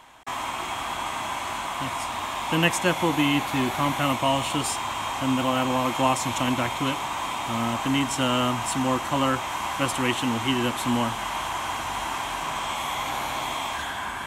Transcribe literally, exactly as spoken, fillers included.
Next. The next step will be to compound and polish this, and that'll add a lot of gloss and shine back to it. Uh, if it needs uh, some more color restoration, we'll heat it up some more.